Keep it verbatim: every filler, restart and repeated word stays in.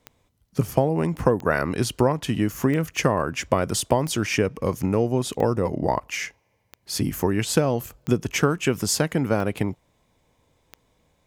The following program is brought to you free of charge by the sponsorship of Novus Ordo Watch. See for yourself that the Church of the Second Vatican